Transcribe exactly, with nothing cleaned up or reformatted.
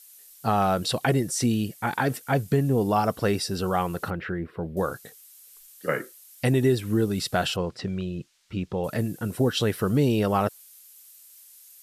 Um, so I didn't see, I, I've, I've been to a lot of places around the country for work. Right. And it is really special to meet people. And unfortunately for me, a lot of